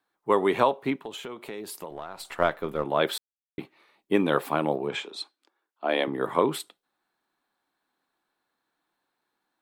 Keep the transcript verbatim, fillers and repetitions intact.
where we help people showcase the last track of their life story in their final wishes. I am your host,